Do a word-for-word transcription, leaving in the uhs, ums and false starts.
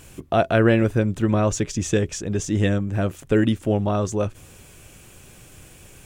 I, I ran with him through mile sixty-six, and to see him have thirty-four miles left